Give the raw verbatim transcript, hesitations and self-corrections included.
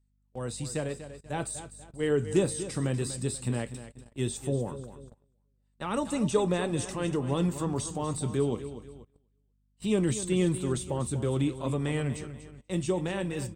Or as he said it, that's where this tremendous disconnect is formed. Now, I don't think Joe Maddon is trying to run from responsibility. He understands the responsibility of a manager. And Joe Maddon is